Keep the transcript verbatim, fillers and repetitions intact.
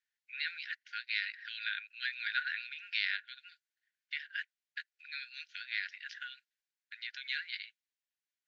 Nếu mình ít phở gà thì thường là mọi người đó là ăn miếng gà rồi đúng không? Chứ ít ít người muốn phở gà thì ít hơn. Hình như tôi nhớ vậy.